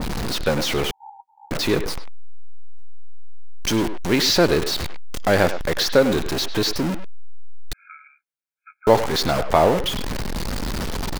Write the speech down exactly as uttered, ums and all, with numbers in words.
dispenser yet. To reset it, I have extended this piston. Block is now powered.